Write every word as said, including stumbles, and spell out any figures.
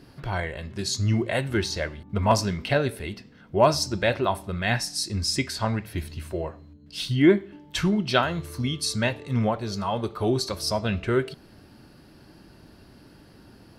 Empire and this new adversary, the Muslim Caliphate, was the Battle of the Masts in six hundred fifty-four. Here, two giant fleets met in what is now the coast of southern Turkey.